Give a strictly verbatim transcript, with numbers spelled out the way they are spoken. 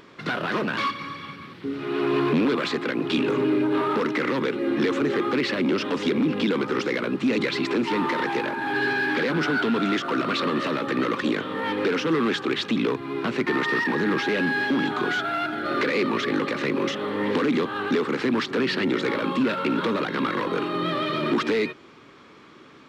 Tarragona. Muévase tranquilo, porque Robert le ofrece tres años o cien mil kilómetros de garantía y asistencia en carretera. Creamos automóviles con la más avanzada tecnología, pero solo nuestro estilo hace que nuestros modelos sean únicos. Creemos en lo que hacemos. Por ello, le ofrecemos tres años de garantía en toda la gama Robert. Usted